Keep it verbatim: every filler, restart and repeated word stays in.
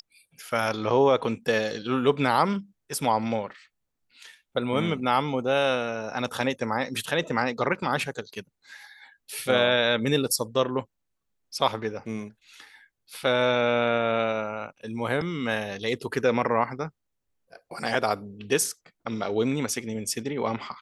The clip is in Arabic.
فاللي هو كنت له ابن عم اسمه عمار. فالمهم امم. ابن عمه ده انا اتخانقت معاه، مش اتخانقت معاه، جريت معاه شكل كده. اه. فمين اللي اتصدر له؟ صاحبي ده. امم. فالمهم لقيته كده مره واحده وانا قاعد على الديسك، اما قومني ماسكني من صدري وقام